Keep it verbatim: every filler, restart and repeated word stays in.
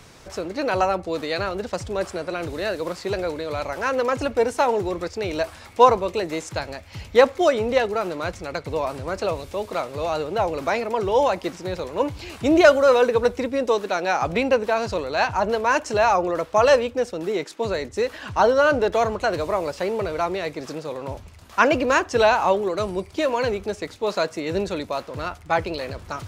வந்துட்டு நல்லா தான் போகுது. ஏன்னா வந்துட்டு ஃபஸ்ட் மேட்ச் நெதர்லாந்து கூட அதுக்கப்புறம் ஸ்ரீலங்கா கூட விளாட்றாங்க. அந்த மேட்ச்சில் பெருசாக அவங்களுக்கு ஒரு பிரச்சனை இல்லை, போகிற போக்கில் ஜெயிச்சிட்டாங்க. எப்போ இந்தியா கூட அந்த மேட்ச் நடக்குதோ, அந்த மேட்ச்சில் அவங்க தோக்குறாங்களோ, அது வந்து அவங்களை பயங்கரமாக லோ ஆக்கிடுச்சுன்னே சொல்லணும். இந்தியா கூட வேர்ல்டு கப்பில் திருப்பியும் தோத்துட்டாங்க அப்படின்றதுக்காக சொல்லலை, அந்த மேட்ச்சில் அவங்களோட பல வீக்னஸ் வந்து எக்ஸ்போஸ் ஆகிடுச்சு. அதுதான் இந்த டோர்னமெண்ட்டில் அதுக்கப்புறம் அவங்களை ஷைன் பண்ண விடாமே ஆக்கிடுச்சுன்னு சொல்லணும். அன்றைக்கி மேட்ச்சில் அவங்களோட முக்கியமான வீக்னஸ் எக்ஸ்போஸ் ஆச்சு எதுன்னு சொல்லி பார்த்தோன்னா பேட்டிங் லைனப் தான்.